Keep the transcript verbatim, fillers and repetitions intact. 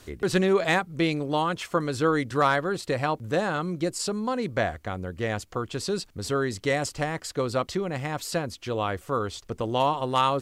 There's a new app being launched for Missouri drivers to help them get some money back on their gas purchases. Missouri's gas tax goes up two and a half cents July first, but the law allows